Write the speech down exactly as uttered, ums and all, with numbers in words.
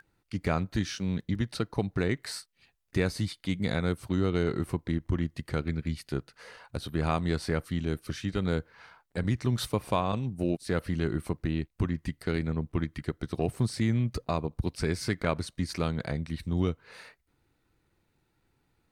gigantischen Ibiza-Komplex, der sich gegen eine frühere ÖVP-Politikerin richtet. Also wir haben ja sehr viele verschiedene Ermittlungsverfahren, wo sehr viele ÖVP-Politikerinnen und Politiker betroffen sind, aber Prozesse gab es bislang eigentlich nur